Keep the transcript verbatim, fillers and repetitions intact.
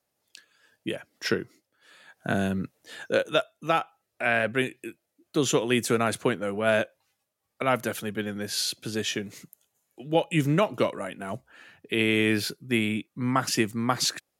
Yeah, true. Um, that that uh, bring, does sort of lead to a nice point, though, where, and I've definitely been in this position, what you've not got right now is the massive mask